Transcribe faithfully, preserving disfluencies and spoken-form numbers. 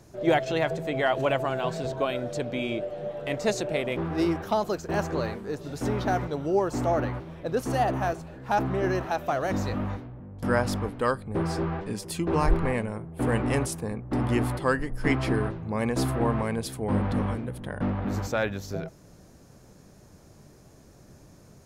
You actually have to figure out what everyone else is going to be anticipating. The conflict's escalating, is the besieged having the war starting, and this set has half Mirrodin, half Phyrexian. Grasp of Darkness is two black mana for an instant to give target creature minus four, minus four until end of turn. I'm just excited just to